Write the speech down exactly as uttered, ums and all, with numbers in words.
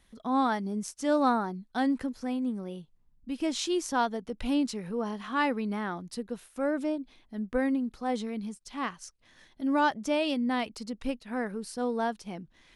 On and still on, uncomplainingly, because she saw that the painter who had high renown took a fervent and burning pleasure in his task, and wrought day and night to depict her who so loved him,